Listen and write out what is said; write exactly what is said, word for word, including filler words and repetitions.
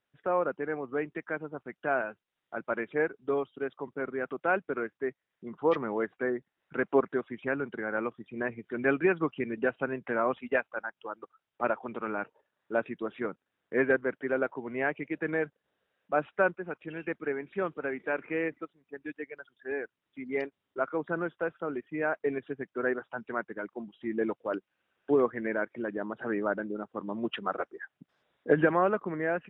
Hasta ahora tenemos veinte casas afectadas, al parecer dos, tres con pérdida total, pero este informe o este reporte oficial lo entregará a la Oficina de Gestión del Riesgo, quienes ya están enterados y ya están actuando para controlar la situación. Es de advertir a la comunidad que hay que tener bastantes acciones de prevención para evitar que estos incendios lleguen a suceder. Si bien la causa no está establecida, en este sector hay bastante material combustible, lo cual pudo generar que las llamas se avivaran de una forma mucho más rápida. El llamado a la comunidad